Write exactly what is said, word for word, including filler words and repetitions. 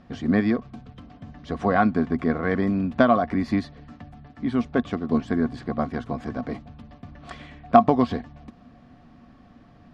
mes y medio. Se fue antes de que reventara la crisis y sospecho que con serias discrepancias con Z P. Tampoco sé